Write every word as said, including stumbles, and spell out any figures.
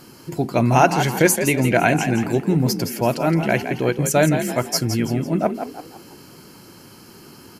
Die programmatische Festlegung der einzelnen Gruppen musste fortan gleichbedeutend sein mit Fraktionierung und Ab